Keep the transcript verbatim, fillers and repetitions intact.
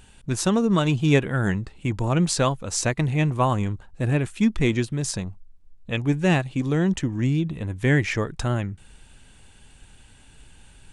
With some of the money he had earned, he bought himself a second-hand volume that had a few pages missing, and with that he learned to read in a very short time.